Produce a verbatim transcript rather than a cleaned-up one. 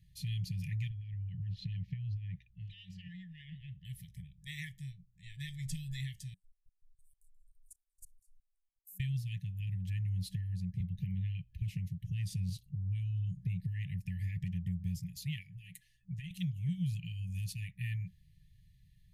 Sam says, I get a lot of what Rich Sam feels like. Um, no, I'm sorry, you're right. I, I fucked it up. They have to, yeah, they have to be told they have to. Feels like a lot of genuine stars and people coming up pushing for places will be great if they're happy to do business. Yeah, like they can use all this, like, and